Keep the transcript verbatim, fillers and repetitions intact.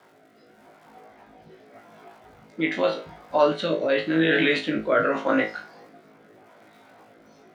It was also originally released in quadraphonic.